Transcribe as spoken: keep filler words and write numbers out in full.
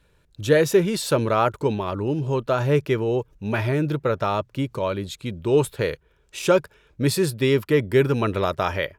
جیسے ہی سمراٹ کو معلوم ہوتا ہے کہ وہ مہیندر پرتاپ کی کالج کی دوست ہے، شک مسز دیو کے گرد منڈلاتا ہے۔